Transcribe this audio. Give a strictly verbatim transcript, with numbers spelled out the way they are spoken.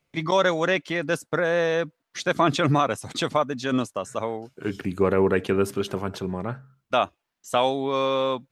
Grigore Ureche despre Ștefan cel Mare sau ceva de genul ăsta. Sau... Grigore Ureche despre Ștefan cel Mare? Da. Sau uh,